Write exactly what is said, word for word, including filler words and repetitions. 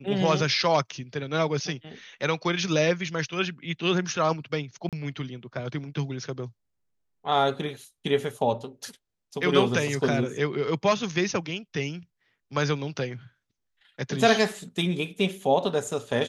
um uhum. rosa choque, entendeu? Não é algo assim. Uhum. Eram cores leves, mas todas e todas misturavam muito bem. Ficou muito lindo, cara. Eu tenho muito orgulho desse cabelo. Ah, eu queria, queria ver foto. Eu não tenho, cara. Eu, eu posso ver se alguém tem, mas eu não tenho. É triste. Será que tem ninguém que tem foto dessa festa?